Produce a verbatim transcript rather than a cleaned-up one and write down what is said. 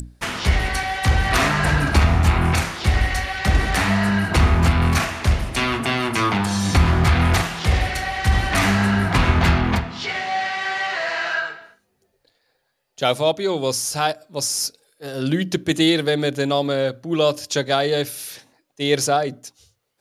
Ciao Fabio, was, was äh, läutet bei dir, wenn man den Namen Bulat Tshagayev dir sagt?